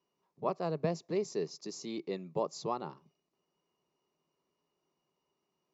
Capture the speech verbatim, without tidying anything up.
What are the best places to see in Botswana?